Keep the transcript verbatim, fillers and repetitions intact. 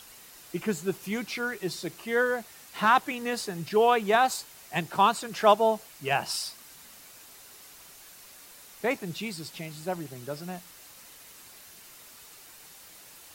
because the future is secure. Happiness and joy, yes. And constant trouble, yes. Faith in Jesus changes everything, doesn't it?